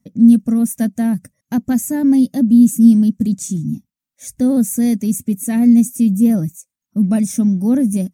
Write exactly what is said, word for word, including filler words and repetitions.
Не просто так, а по самой объяснимой причине. Что с этой специальностью делать? В большом городе